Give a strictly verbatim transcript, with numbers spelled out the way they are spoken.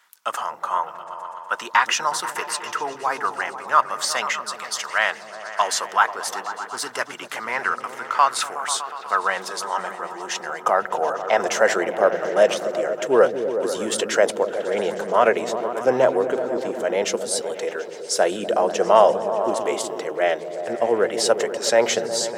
of Hong Kong. But the action also fits into a wider ramping up of sanctions against Iran. Also blacklisted was a deputy commander of the Quds Force of Iran's Islamic Revolutionary Guard Corps, and the Treasury Department alleged that the Artura was used to transport Iranian commodities for the network of Houthi financial facilitator Saeed al-Jamal, who is based in Tehran and already subject to sanctions.